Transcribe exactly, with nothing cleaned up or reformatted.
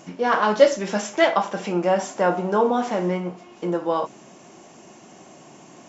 Yeah, I'll just with a snap of the fingers, there will be no more famine in the world.